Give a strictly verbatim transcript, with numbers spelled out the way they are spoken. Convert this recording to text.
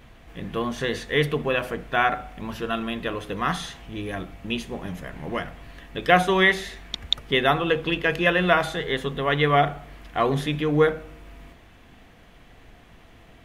Entonces esto puede afectar emocionalmente a los demás y al mismo enfermo. Bueno, el caso es que dándole clic aquí al enlace, eso te va a llevar a un sitio web